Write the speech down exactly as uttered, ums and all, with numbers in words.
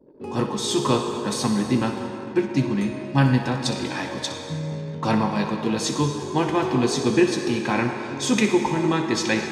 घरको सुख र समृद्धिमा वृद्धि हुने मान्यता चलिआएको छ। घरमा भएको तुलसीको मठमा तुलसीको वृक्ष केही कारण सुकेको खण्डमा त्यसलाई